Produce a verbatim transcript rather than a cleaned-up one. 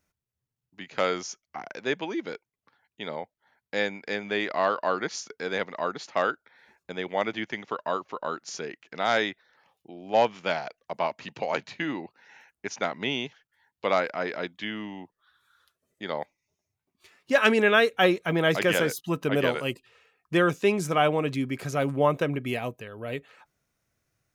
because I, they believe it, you know, and and they are artists and they have an artist heart and they want to do things for art for art's sake. And I love that about people. I do. It's not me, but I I, I do, you know. Yeah, I mean, and I I, I mean, I, I guess I split the middle. Like, there are things that I want to do because I want them to be out there, right?